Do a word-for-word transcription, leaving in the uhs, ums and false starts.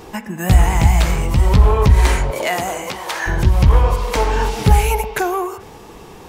Like that, yeah.